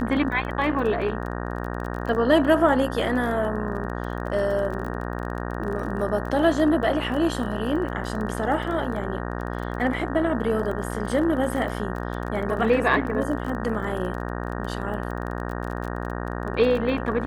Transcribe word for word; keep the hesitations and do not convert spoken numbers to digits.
تنزلي معايا طيب ولا ايه؟ طب والله برافو عليكي. انا آم، م- مبطله جيم بقالي حوالي شهرين، عشان بصراحه يعني انا بحب العب رياضه، بس الجيم بزهق فيه، يعني طب ببقى ليه حاسه بقى ان كده؟ لازم حد معايا، مش عارفه. طب ايه ليه طب